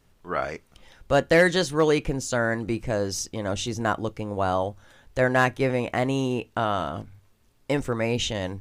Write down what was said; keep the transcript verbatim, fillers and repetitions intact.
Right. But they're just really concerned because, you know, she's not looking well. They're not giving any uh, information